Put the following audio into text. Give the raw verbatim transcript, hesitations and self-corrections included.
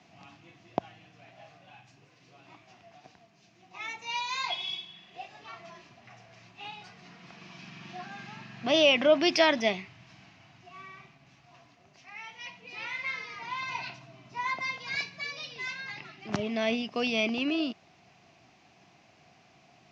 भाई एड्रो भी चार्ज है। भाई नहीं कोई एनिमी।